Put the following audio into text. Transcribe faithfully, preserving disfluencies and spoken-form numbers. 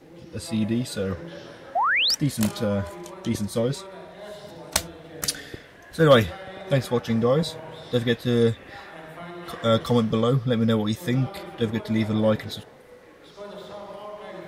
a C D, so decent, uh, decent size. So anyway, thanks for watching, guys. Don't forget to uh, comment below, let me know what you think. Don't forget to leave a like and subscribe.